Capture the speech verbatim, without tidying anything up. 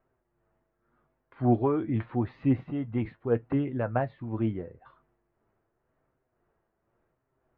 Pour eux, il faut cesser d'exploiter la masse ouvrière.